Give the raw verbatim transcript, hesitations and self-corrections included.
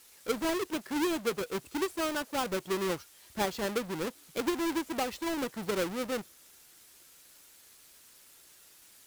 Özellikle kıyı Ege'de etkili sağanaklar bekleniyor. Perşembe günü Ege bölgesi başta olmak üzere yılın